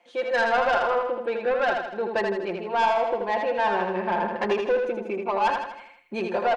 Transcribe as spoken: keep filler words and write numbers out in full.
คิดนะแล้วแบบว่าคุณปิงก็แบบดูเป็นอย่างที่ว่าว่าคุณแม่ที่น่ารักนะคะอันนี้พูดจริงๆเพราะว่าหญิงก็แบบ